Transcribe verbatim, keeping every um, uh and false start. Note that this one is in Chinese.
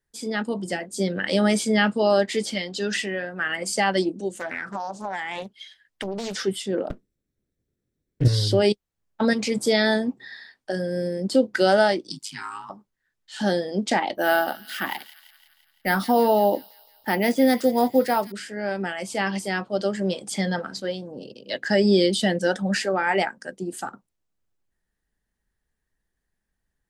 新加坡比较近嘛，因为新加坡之前就是马来西亚的一部分，然后后来独立出去了，嗯，所以他们之间，嗯，就隔了一条很窄的海。然后，反正现在中国护照不是马来西亚和新加坡都是免签的嘛，所以你也可以选择同时玩两个地方。